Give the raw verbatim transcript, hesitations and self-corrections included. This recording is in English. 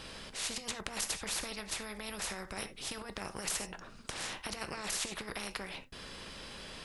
She did her best to persuade him to remain with her, but he would not listen, and at last she grew angry.